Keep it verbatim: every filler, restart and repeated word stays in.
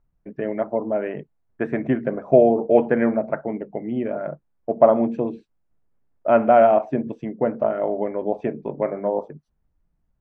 una forma de, de sentirte mejor, o tener un atracón de comida, o para muchos andar a ciento cincuenta o bueno, doscientos, bueno, no doscientos,